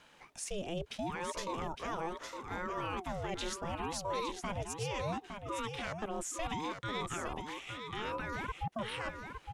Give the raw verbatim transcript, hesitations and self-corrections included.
C A P stand power, who are the legislators that is in the capital city, also, and will have